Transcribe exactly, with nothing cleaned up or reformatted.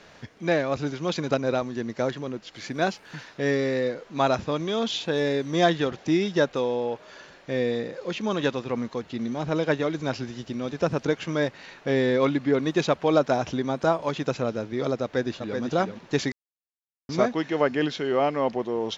Ναι, ο αθλητισμός είναι τα νερά μου γενικά, όχι μόνο της πισίνας. Ε, μαραθώνιος, ε, μία γιορτή για το... Ε, όχι μόνο για το δρομικό κίνημα, θα λέγα για όλη την αθλητική κοινότητα. Θα τρέξουμε ε, Ολυμπιονίκες από όλα τα αθλήματα, όχι τα σαράντα δύο, αλλά τα πέντε χιλιόμετρα. Και σιγά... Σ' ακούει και ο Βαγγέλης ο Ιωάννου από το